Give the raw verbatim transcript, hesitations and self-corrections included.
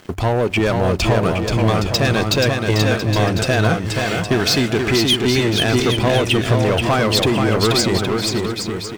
Apologia Montana, Montana Tech in Montana. He received a P H D in anthropology from the Ohio State University.